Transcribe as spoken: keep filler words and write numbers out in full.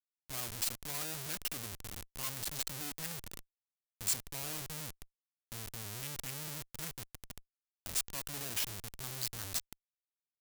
while the supplier naturally promises to be empty. The supply of milk will be maintained perfectly as population becomes density.